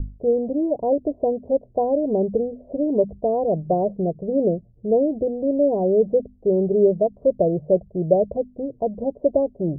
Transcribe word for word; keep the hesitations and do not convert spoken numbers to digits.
केंद्रीय अल्पसंख्यक कार्य मंत्री श्री मुख्तार अब्बास नकवी ने नई दिल्ली में आयोजित केंद्रीय वक्फ परिषद की बैठक की अध्यक्षता की।